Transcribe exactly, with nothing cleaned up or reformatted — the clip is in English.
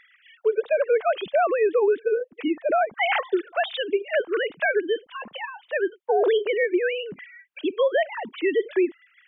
With the Center for the Conscious Family is always the piece that I, I ask this question because when I started this podcast, I was only interviewing people that had two to three